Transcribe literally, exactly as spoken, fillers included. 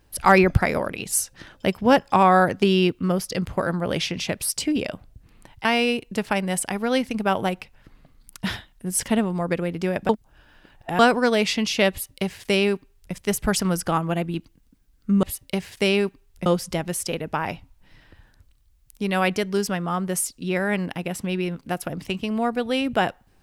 are your priorities? Like, what are the most important relationships to you? I define this, I really think about like, it's kind of a morbid way to do it, but what relationships, if they, if this person was gone, would I be most, if they most devastated by? You know, I did lose my mom this year, and I guess maybe that's why I'm thinking morbidly, but